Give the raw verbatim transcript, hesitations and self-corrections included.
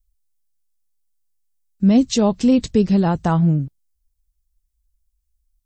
मैं चॉकलेट पिघलाता हूँ।